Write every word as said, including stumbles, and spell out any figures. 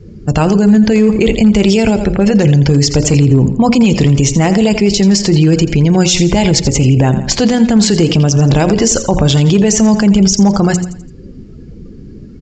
metalų gamintojų ir interjero apipavidalintojų specialybių. Mokiniai turintys negalią kviečiami studijuoti pynimo iš vytelių specialybę. Studentams suteikiamas bendrabutis, o pažangiai besimokantiems mokamas